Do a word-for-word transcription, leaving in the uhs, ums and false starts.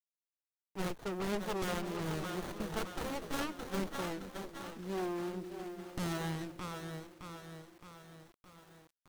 Like, so where's the line where you speak up for yourself versus you